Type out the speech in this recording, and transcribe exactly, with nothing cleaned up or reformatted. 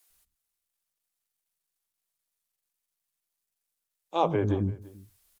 Ah, vedi.